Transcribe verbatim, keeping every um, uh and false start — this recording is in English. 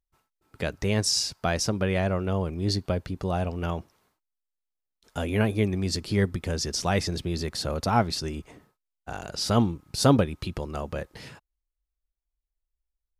We got dance by somebody I don't know and music by people I don't know. Uh, you're not hearing the music here because it's licensed music, so it's obviously uh, some somebody people know. But